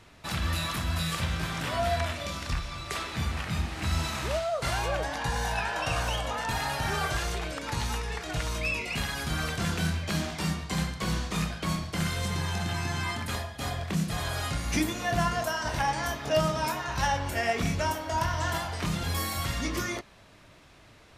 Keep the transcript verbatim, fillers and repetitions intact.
君がならばハートは赤いバラ